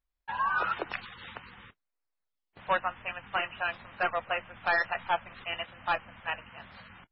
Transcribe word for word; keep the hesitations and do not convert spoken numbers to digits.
Reports on famous flame showing from several places, fire attack passing San Antonio and five Cincinnati, Kansas.